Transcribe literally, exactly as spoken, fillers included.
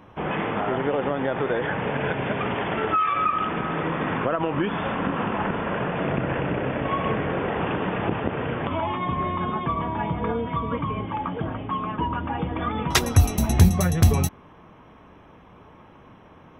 Je vais rejoindre bientôt d'ailleurs. Voilà mon bus. Une page de